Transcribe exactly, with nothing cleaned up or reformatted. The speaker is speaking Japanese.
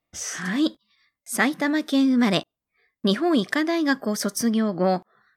はい。埼玉県生まれ、日本医科大学を卒業後、